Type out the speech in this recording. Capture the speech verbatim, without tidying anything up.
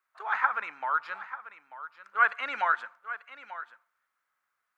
Do I have any margin? Do I have any margin? Do I have any margin? Do I have any margin?